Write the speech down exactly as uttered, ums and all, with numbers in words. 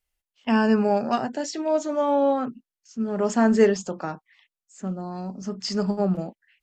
いやー、でも、わ私もその、そのロサンゼルスとか、その、そっちの方も